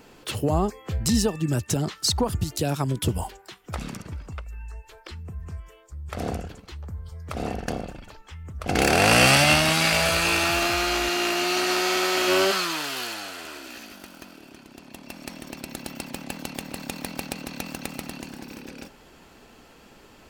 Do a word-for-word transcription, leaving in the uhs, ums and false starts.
trois, dix heures du matin, Square Picard à Montauban.